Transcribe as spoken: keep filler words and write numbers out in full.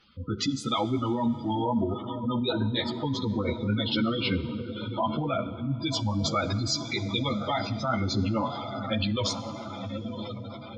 Batista that will win the Rumble, Rumble and they'll be like the next poster boy for the next generation. But I feel like with this one, it's like they just they went back in time and said, you know, and you lost.